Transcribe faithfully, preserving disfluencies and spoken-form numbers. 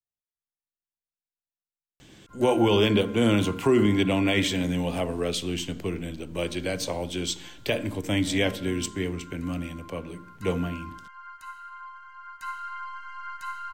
What we'll end up doing is approving the donation, and then we'll have a resolution to put it into the budget. That's all just technical things you have to do to be able to spend money in the public domain.